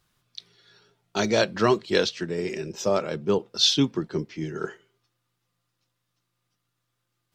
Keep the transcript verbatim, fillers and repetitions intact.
I got drunk yesterday and thought I built a supercomputer.